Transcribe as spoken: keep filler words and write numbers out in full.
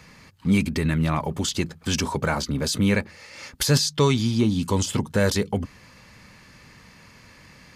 Nikdy neměla opustit vzduchoprázdný vesmír, přesto jí její konstruktéři ob...